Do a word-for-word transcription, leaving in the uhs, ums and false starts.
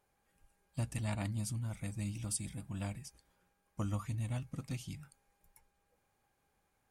La telaraña es una red de hilos irregulares, por lo general protegida.